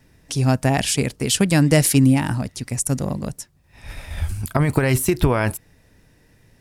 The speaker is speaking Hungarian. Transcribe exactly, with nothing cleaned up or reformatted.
kihatársértés? Hogyan definiálhatjuk ezt a dolgot? Amikor egy szituáció